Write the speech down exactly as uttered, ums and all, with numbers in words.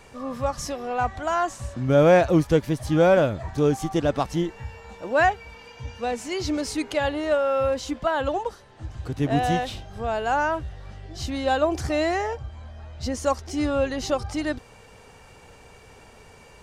Vous voir sur la place. Bah ouais, au Stock Festival, toi aussi t'es de la partie. Ouais, vas-y, je me suis calé, euh, je suis pas à l'ombre. Côté boutique. Euh, voilà, je suis à l'entrée, j'ai sorti euh, les shorties, les...